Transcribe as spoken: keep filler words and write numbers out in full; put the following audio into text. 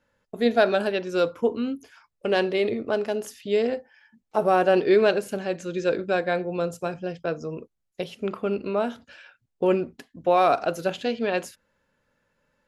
Auf jeden Fall, man hat ja diese Puppen und an denen übt man ganz viel. Aber dann irgendwann ist dann halt so dieser Übergang, wo man es mal vielleicht bei so einem echten Kunden macht. Und boah, also da stelle ich mir als